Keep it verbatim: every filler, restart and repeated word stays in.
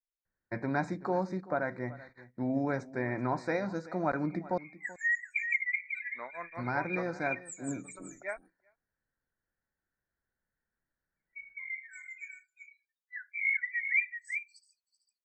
mete una psicosis para que tú, este, no sé, o sea, es como algún tipo de No, no, no, llamarle, o no, sea, mm, no sabía.